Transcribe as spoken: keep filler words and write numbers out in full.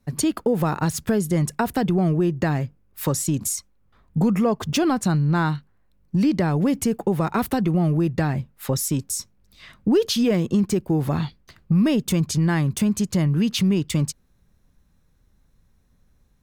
take over as president after the one wey die for seat. Goodluck Jonathan na leader wey take over after the one wey die for seat. Which year in take over? May twenty-ninth, twenty ten reach May twentieth.